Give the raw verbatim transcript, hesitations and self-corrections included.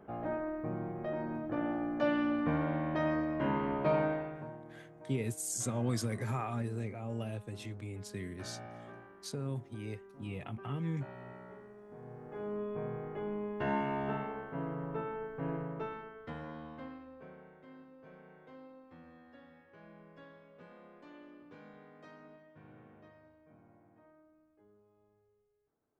Yeah, it's always like, ha, like I'll laugh at you being serious. So yeah, yeah, I'm, I'm.